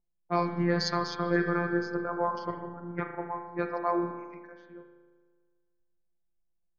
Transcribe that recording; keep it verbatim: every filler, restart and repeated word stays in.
El dia se'l celebra des de llavors a Romania com el dia de la unificació.